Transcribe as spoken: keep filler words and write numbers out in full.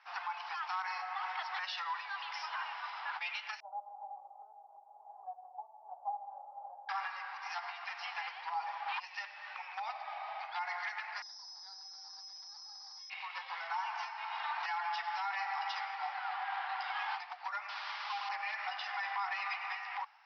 manifestare Special Olympics. Menite să arate comunității persoanele cu dizabilități intelectuale. Este un mod în care credem că spiritul de toleranță, de acceptare a celuilalt. Ne bucurăm să fim parteneri la cel mai mare eveniment sportiv.